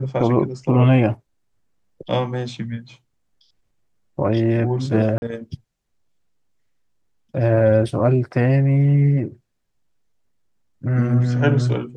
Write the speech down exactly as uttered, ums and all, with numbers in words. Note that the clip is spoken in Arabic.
فعشان كده بول- استغربت. بولونية. اه ماشي ماشي. قول طيب. سؤال تاني. آه سؤال تاني. قول، بس حلو مم، السؤال.